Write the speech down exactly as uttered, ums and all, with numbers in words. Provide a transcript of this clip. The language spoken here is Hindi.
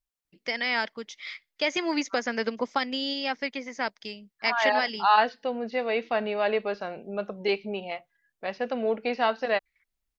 देखते हैं ना यार कुछ। कैसी मूवीज पसंद है तुमको, फनी या फिर किस हिसाब की? हाँ एक्शन यार, वाली? आज तो मुझे वही फनी वाली पसंद मतलब देखनी है। वैसे तो मूड के हिसाब से रहता